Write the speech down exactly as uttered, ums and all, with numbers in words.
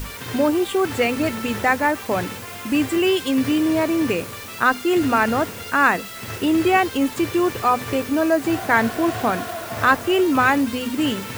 ᱢᱚᱦᱤᱥᱩᱨ ᱡᱮᱜᱮᱫ ᱵᱤᱨᱫᱟᱹᱜᱟᱲ ᱠᱷᱚᱱ ᱵᱤᱡᱽᱞᱤ ᱤᱧᱡᱤᱱᱤᱭᱟᱨᱤᱝ ᱨᱮ ᱟᱹᱠᱤᱞ ᱢᱟᱱᱚᱛ ᱟᱨ Indian institute of technology Kanpur ᱠᱷᱚᱱ ᱟᱹᱠᱤᱞ ᱢᱟᱹᱱ ᱰᱤᱜᱽᱨᱤᱭ